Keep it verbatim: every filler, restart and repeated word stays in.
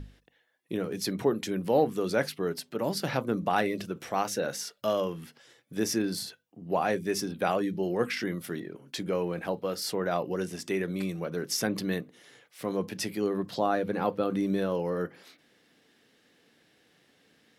you know, it's important to involve those experts, but also have them buy into the process of this is why this is valuable work stream for you to go and help us sort out what does this data mean, whether it's sentiment from a particular reply of an outbound email or